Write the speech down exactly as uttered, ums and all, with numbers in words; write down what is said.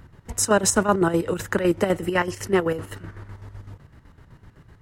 Eto ar y safonau wrth greu deddf iaith newydd.